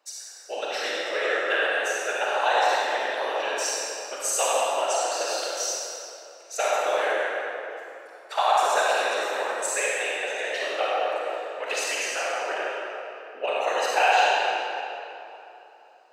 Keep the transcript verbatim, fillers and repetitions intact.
While the tree greater benefits than the highest degree of intelligence, but somewhat less persistence. Sound familiar? Cogs essentially perform the same thing as the Angela network, which just speaks about grid. One part is passion.